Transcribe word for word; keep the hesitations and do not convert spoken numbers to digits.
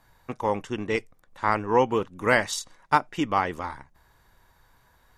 กองทุนเด็กท่านโรเบิร์ตแกรสอธิบายว่า